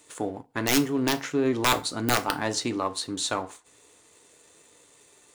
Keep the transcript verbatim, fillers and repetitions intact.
four. An angel naturally loves another as he loves himself.